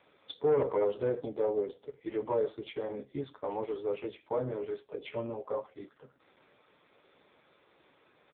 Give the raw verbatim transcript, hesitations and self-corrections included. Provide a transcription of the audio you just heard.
Спора порождает недовольство, и любая случайная искра может зажечь пламя ожесточенного конфликта.